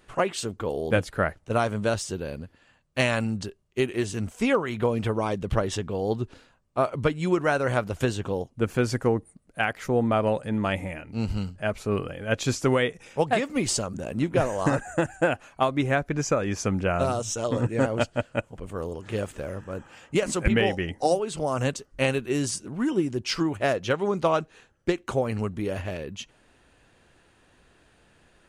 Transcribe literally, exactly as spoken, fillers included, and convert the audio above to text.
price of gold. That's correct. That I've invested in. And it is in theory going to ride the price of gold, uh, but you would rather have the physical. The physical actual metal in my hand. Mm-hmm. Absolutely. That's just the way. Well, that, give me some then. You've got a lot. I'll be happy to sell you some, John. Uh, sell it. Yeah, I was hoping for a little gift there. But yeah, so people Maybe. always want it, and it is really the true hedge. Everyone thought Bitcoin would be a hedge.